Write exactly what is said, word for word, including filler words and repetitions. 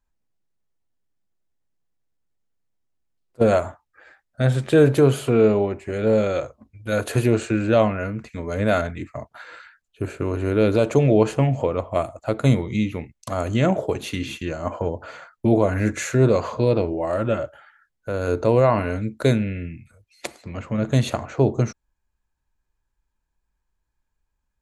对啊，但是这就是我觉得，呃，这就是让人挺为难的地方。就是我觉得在中国生活的话，它更有一种啊烟火气息，然后不管是吃的、喝的、玩儿的，呃，都让人更怎么说呢？更享受、更